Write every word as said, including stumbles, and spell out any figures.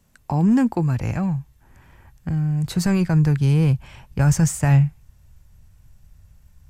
없는 꼬마래요. 음, 조성희 감독이 여섯 살